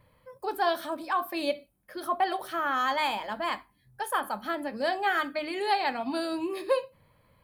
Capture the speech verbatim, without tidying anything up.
กูเจอเขาที่ออฟฟิศคือเขาเป็นลูกค้าแหละแล้วแบบก็สานสัมพันธ์จากเรื่องงานไปเรื่อยๆอะเนาะมึง